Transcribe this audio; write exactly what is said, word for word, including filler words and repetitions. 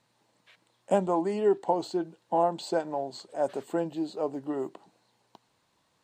And the leader posted armed sentinels at the fringes of the group.